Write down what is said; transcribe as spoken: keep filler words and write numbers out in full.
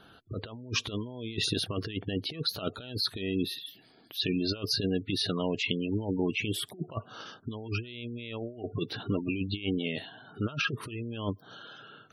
Потому что, ну, если смотреть на текст, аккаидская цивилизация написана очень немного, очень скупо, но уже имея опыт наблюдения наших времен,